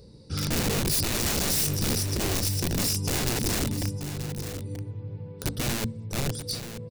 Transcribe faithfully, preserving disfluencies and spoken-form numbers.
который